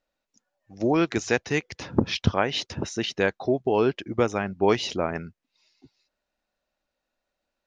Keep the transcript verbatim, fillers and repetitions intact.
Wohlgesättigt streicht sich der Kobold über sein Bäuchlein.